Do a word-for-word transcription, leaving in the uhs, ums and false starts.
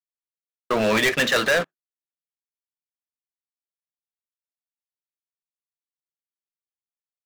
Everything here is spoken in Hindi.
तो मूवी देखने चलते हैं।